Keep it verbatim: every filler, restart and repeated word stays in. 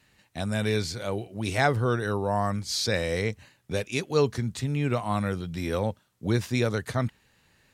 and that is uh, we have heard Iran say that it will continue to honor the deal with the other countries.